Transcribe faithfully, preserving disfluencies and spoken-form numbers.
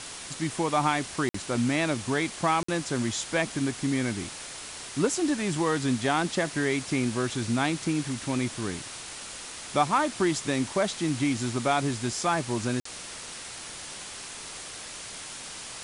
before the high priest, a man of great prominence and respect in the community. Listen to these words in John chapter eighteen, verses nineteen through twenty-three. The high priest then questioned Jesus about his disciples and his